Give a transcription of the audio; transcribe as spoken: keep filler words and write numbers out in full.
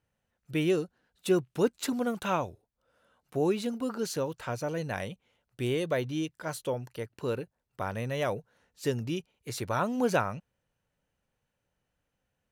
बेयो जोबोद सोमोनांथाव! बयजोंबो गोसोआव थाजालायनाय बे बायदि कास्टम केकफोर बानायनायाव जों दि एसेबां मोजां!